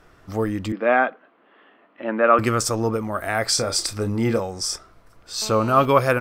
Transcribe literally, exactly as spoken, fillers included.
before you do that. And that'll give us a little bit more access to the needles. So now I'll go ahead and